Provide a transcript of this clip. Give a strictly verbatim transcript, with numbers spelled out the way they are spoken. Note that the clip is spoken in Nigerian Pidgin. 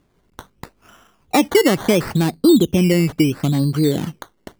October first na Independence Day for Nigeria.